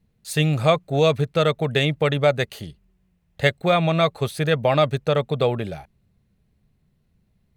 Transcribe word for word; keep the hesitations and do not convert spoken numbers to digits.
ସିଂହ କୂଅ ଭିତରକୁ ଡେଇଁପଡ଼ିବା ଦେଖି, ଠେକୁଆ ମନ ଖୁସିରେ ବଣ ଭିତରକୁ ଦୌଡ଼ିଲା ।